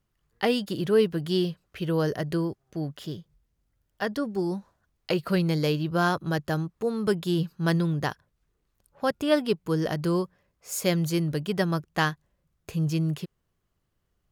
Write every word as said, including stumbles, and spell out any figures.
ꯑꯩꯒꯤ ꯏꯔꯣꯏꯕꯒꯤ ꯐꯤꯔꯣꯜ ꯑꯗꯨ ꯄꯨꯈꯤ ꯑꯗꯨꯕꯨ ꯑꯩꯈꯣꯏꯅ ꯂꯩꯔꯤꯕ ꯃꯇꯝ ꯄꯨꯝꯕꯒꯤ ꯃꯅꯨꯡꯗ ꯍꯣꯇꯦꯜꯒꯤ ꯄꯨꯜ ꯑꯗꯨ ꯁꯦꯝꯖꯤꯟꯕꯒꯤꯗꯃꯛꯇ ꯊꯤꯡꯖꯤꯟꯈꯤ ꯫